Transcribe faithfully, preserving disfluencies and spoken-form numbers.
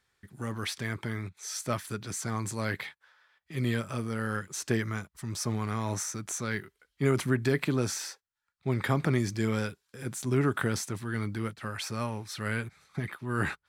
rubber stamping stuff that just sounds like any other statement from someone else. It's like, you know, it's ridiculous when companies do it. It's ludicrous if we're going to do it to ourselves, right? Like we're